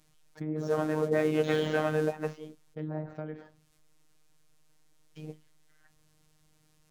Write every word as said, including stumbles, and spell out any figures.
في الزمن الجاي غير الزمن اللي احنا فيه، إيه اللي هيختلف؟